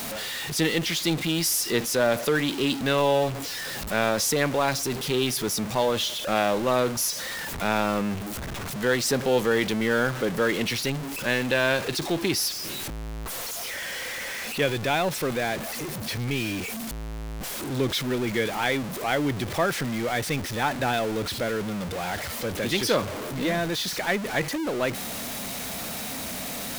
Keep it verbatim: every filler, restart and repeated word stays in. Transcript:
It's an interesting piece. It's a thirty-eight mil uh, sandblasted case with some polished uh, lugs. Um, very simple, very demure, but very interesting, and uh, it's a cool piece. Yeah, the dial for that, to me, looks really good. I I would depart from you. I think that dial looks better than the black, but that's you think just, so? Yeah, that's just I I tend to like